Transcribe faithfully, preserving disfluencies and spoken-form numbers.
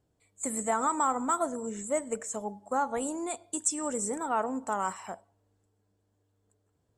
Tebda amermeɣ d wejbad deg tɣeggaḍin i tt-yurzen ɣer umeṭreḥ.